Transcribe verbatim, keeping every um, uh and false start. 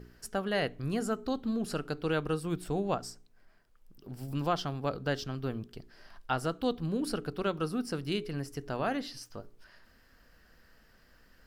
оставляет не за тот мусор, который образуется у вас в вашем дачном домике, а за тот мусор, который образуется в деятельности товарищества,